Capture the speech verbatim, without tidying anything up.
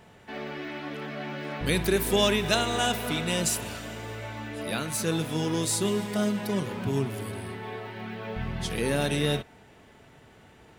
Mentre fuori dalla finestra si alza il volo soltanto la polvere, c'è aria